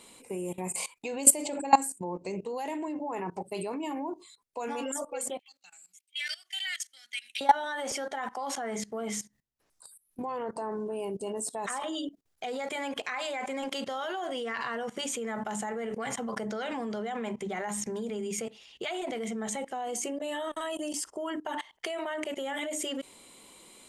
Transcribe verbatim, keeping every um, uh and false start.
perras. Yo hubiese hecho que las voten. Tú eres muy buena, porque yo, mi amor, por No, mí las no, hubiese porque votado. si hago que las voten, ellas van a decir otra cosa después. Bueno, también, tienes razón. Ay, ellas tienen que, ay, ellas tienen que ir todos los días a la oficina a pasar vergüenza, porque todo el mundo obviamente ya las mira y dice, y hay gente que se me acerca a decirme, ay, disculpa, qué mal que te hayan recibido.